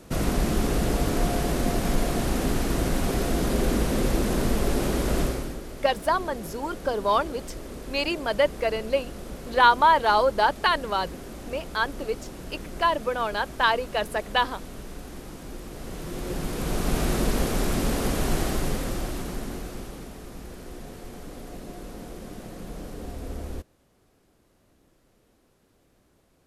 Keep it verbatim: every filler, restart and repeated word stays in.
ਕਰਜ਼ਾ ਮਨਜ਼ੂਰ ਕਰਵਾਉਣ ਵਿੱਚ ਮੇਰੀ ਮਦਦ ਕਰਨ ਲਈ ਰਾਮਾਰਾਓ ਦਾ ਧੰਨਵਾਦ। ਮੈਂ ਅੰਤ ਵਿੱਚ ਇੱਕ ਘਰ ਬਣਾਉਣਾ ਤਾਰੀ ਕਰ ਸਕਦਾ ਹਾਂ।